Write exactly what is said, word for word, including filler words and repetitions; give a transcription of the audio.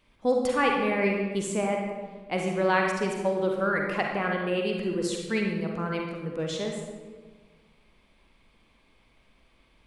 "Hold tight, Mary," he said, as he relaxed his hold of her and cut down a native who was springing upon him from the bushes.